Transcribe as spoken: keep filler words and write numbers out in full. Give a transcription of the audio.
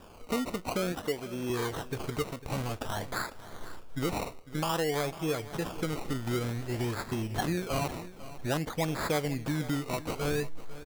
Think have changed over the years, just a different camera type. This model right here I just finished reviewing, it is the G F one twenty-seven D B X A.